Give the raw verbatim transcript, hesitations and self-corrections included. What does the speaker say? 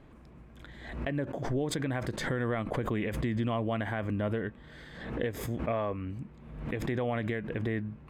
And the Wolves are going to have to turn around quickly if they do not want to have another, if um, if they don't want to get, if they